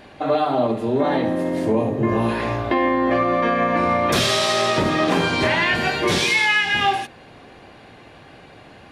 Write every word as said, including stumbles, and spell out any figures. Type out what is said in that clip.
About life for a while.